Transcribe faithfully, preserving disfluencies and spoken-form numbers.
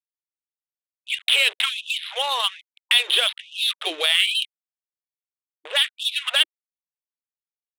You can't do Islam and just look away. That, you know, that